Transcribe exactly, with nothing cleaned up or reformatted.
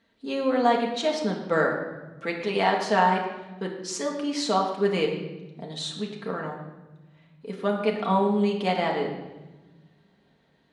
You were like a chestnut burr, prickly outside, but silky soft within, and a sweet kernel, if one can only get at it.